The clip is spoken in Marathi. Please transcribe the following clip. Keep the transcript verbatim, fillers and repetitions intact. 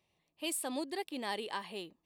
हे समुद्रकिनारी आहे.